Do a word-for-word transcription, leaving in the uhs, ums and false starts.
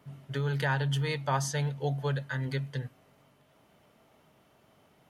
Dual carriageway passing Oakwood and Gipton.